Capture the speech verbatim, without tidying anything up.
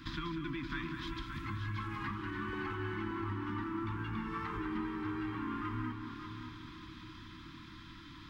Soon to be faced.